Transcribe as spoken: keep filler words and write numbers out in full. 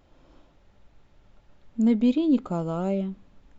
набери николая